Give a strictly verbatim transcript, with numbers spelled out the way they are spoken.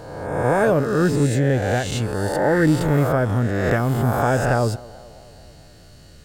Why on earth would you make that cheaper? It's already twenty-five hundred dollars, down from five thousand dollars.